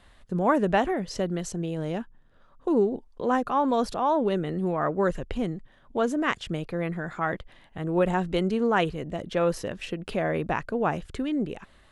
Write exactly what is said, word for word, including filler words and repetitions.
"The more the better," said Miss Amelia, who, like almost all women who are worth a pin, was a matchmaker in her heart, and would have been delighted that Joseph should carry back a wife to India.